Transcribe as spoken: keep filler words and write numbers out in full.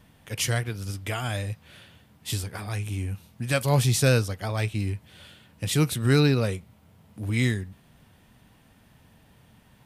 attracted to this guy. She's like, I like you. That's all she says, like, I like you. And she looks really, like, weird.